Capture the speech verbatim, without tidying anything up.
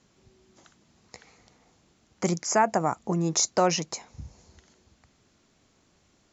тридцатого уничтожить